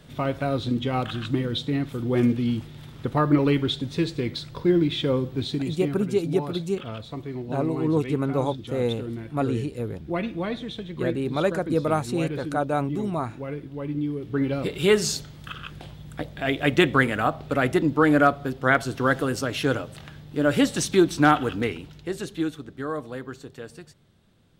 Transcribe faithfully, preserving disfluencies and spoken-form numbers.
five thousand jobs as mayor of Stamford when the Department of Labor statistics clearly show the city of Stamford has lost uh, something along the lines of eight thousand jobs during that period. Why, do, why is there such a great discrepancy? Why, doesn't, you know, why, why didn't you bring it up? His, I, I, I did bring it up, but I didn't bring it up as, perhaps as directly as I should have. You know, his dispute's not with me. His dispute's with the Bureau of Labor Statistics.